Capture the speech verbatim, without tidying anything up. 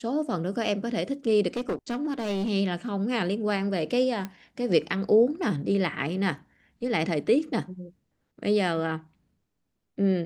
Số phận nữa coi em có thể thích nghi được cái cuộc sống ở đây hay là không ha, liên quan về cái à, cái việc ăn uống nè, đi lại nè, với lại thời tiết nè. Bây giờ à, ừ,